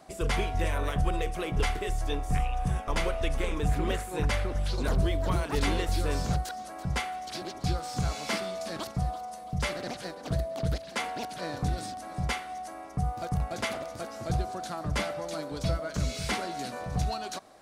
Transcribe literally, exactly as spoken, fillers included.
It's a beat down like when they played the Pistons. I'm what the game is missing. Now rewind and listen. Just have a seat and a different kind of rapper language that I am saying.